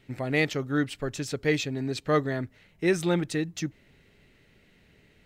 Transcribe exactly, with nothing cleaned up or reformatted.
Financial Group's participation in this program is limited to